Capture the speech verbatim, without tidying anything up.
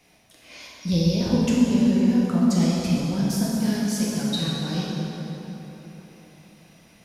爺爺好鍾意去香港仔田灣新街食油炸鬼